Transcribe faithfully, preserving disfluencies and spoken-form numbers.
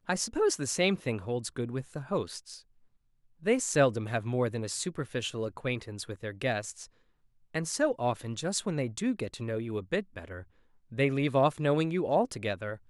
I suppose the same thing holds good with the hosts. They seldom have more than a superficial acquaintance with their guests, and so often just when they do get to know you a bit better, they leave off knowing you altogether.